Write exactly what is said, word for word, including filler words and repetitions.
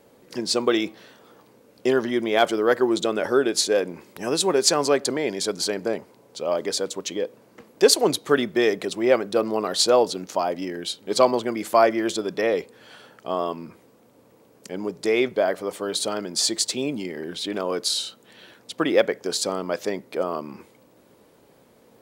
And somebody interviewed me after the record was done that heard it, said, you know, this is what it sounds like to me. And he said the same thing. So I guess that's what you get. This one's pretty big because we haven't done one ourselves in five years. It's almost going to be five years to the day. Um, and with Dave back for the first time in sixteen years, you know, it's it's pretty epic this time. I think um,